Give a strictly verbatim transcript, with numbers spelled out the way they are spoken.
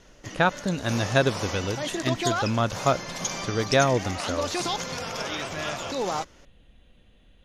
The captain and the head of the village entered the mud hut to regale themselves.